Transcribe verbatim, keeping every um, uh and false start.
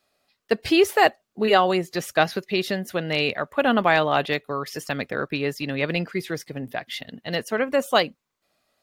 The piece that we always discuss with patients when they are put on a biologic or systemic therapy is, you know, you have an increased risk of infection. And it's sort of this like